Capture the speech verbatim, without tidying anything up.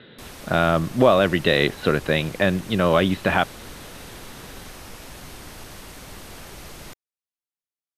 Um, well, every day sort of thing. And, you know, I used to have